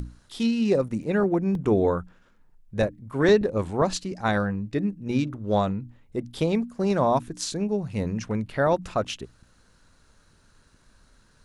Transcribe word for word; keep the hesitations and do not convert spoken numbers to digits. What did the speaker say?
key of the inner wooden door. That grid of rusty iron didn't need one. It came clean off its single hinge when Carol touched it.